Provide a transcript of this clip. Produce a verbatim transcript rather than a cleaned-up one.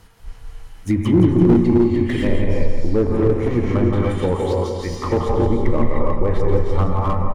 Sie breathe into Jerez, live located mountain forests in Costa Rica and western Panama.